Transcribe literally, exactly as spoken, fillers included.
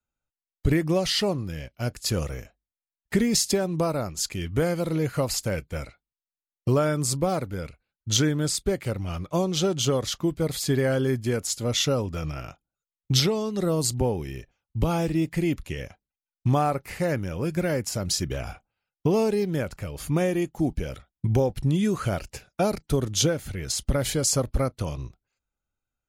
Приглашенные актеры: Кристиан Баранский, Беверли Хофстеттер, Лэнс Барбер, Джимми Спекерман, он же Джордж Купер в сериале «Детство Шелдона», Джон Росс Боуи, Барри Крипке, Марк Хэмилл играет сам себя, Лори Меткалф, Мэри Купер, Боб Ньюхарт, Артур Джеффрис, профессор Протон,